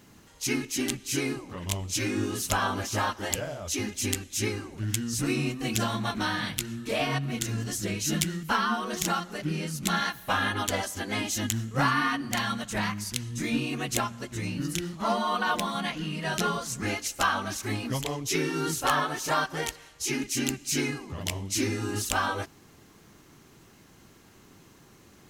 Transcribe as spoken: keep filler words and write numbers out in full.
Choo choo choo, choose Farmer's chocolate. Yeah. Choo choo choo, sweet things on my mind. Get me to the station. Fowler's chocolate is my final destination. Riding down the tracks, dreaming chocolate dreams. All I wanna eat are those rich Fowler's creams. Come on, choose Fowler's chocolate. Choo choo choo, choose Fowler's.